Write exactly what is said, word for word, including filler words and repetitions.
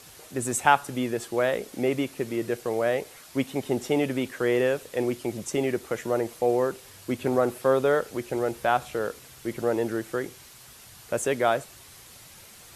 does this have to be this way? Maybe it could be a different way. We can continue to be creative, and we can continue to push running forward. We can run further, we can run faster, we can run injury-free. That's it, guys.